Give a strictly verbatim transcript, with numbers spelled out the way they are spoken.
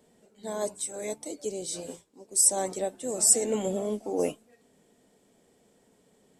ntacyo yategereje mu gusangira byose n'umuhungu we.